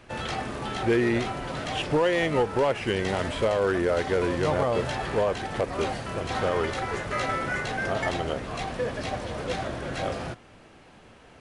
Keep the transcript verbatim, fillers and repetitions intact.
The spraying or brushing, I'm sorry, I gotta, you're gonna no have to, we'll have to cut this, I'm sorry. I, I'm gonna... Uh,